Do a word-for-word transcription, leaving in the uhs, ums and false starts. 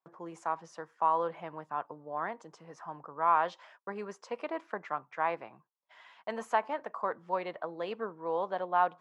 A police officer followed him without a warrant into his home garage, where he was ticketed for drunk driving. In the second, the court voided a labor rule that allowed